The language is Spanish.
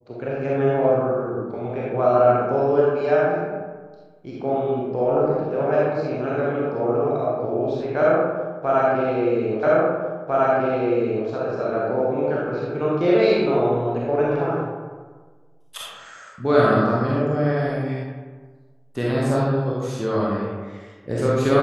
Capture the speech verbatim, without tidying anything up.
¿Tú crees que es mejor como que cuadrar todo el viaje y con todos los que tú te vas a ir consiguiendo en el camino, todos los autobuses y carros, para que, para que, o sea, te salga todo como que el precio que uno quiere y no, no te cobren de más? Bueno, también pues tiene esas dos opciones. Esa opción